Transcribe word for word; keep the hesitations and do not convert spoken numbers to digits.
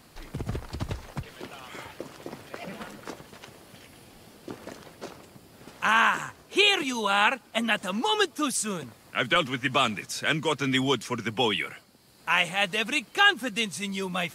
Ah, here you are, and not a moment too soon. I've dealt with the bandits and gotten the wood for the bowyer. I had every confidence in you, my